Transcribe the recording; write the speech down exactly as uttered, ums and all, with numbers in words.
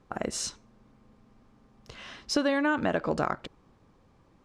So they are not medical doctors.